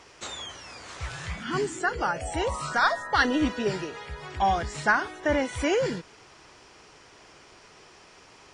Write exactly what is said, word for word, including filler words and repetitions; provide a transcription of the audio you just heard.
हम सब आज से साफ पानी ही पिएंगे और साफ तरह से